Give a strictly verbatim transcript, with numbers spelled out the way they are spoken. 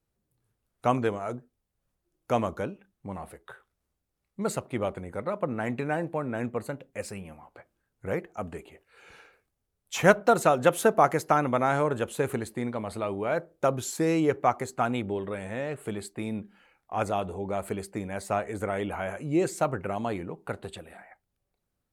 کم دماغ، کم عقل، منافق. میں سب کی بات نہیں کر رہا، پر ninety nine point nine percent ایسے ہی ہیں وہاں پہ، رائٹ. اب دیکھیے چھہتر سال جب سے پاکستان بنا ہے اور جب سے فلسطین کا مسئلہ ہوا ہے، تب سے یہ پاکستانی بول رہے ہیں فلسطین آزاد ہوگا، فلسطین ایسا، اسرائیل ہے. یہ سب ڈرامہ یہ لوگ کرتے چلے آئے.